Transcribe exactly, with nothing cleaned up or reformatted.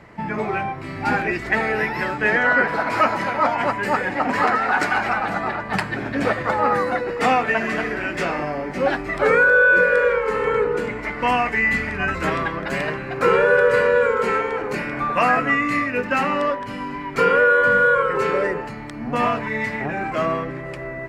Dolan, and he's tailing Kildare. Bobby the dog, Bobby the dog, Bobby the dog, Bobby the dog.